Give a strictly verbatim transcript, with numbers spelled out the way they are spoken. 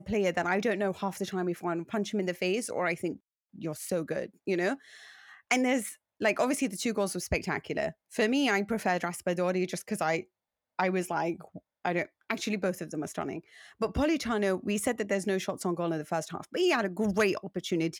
player that I don't know half the time if I want to punch him in the face or I think you're so good, you know? And there's like, obviously the two goals were spectacular. For me, I preferred Raspadori just because I, I was like, I don't, actually both of them are stunning. But Politano, we said that there's no shots on goal in the first half, but he had a great opportunity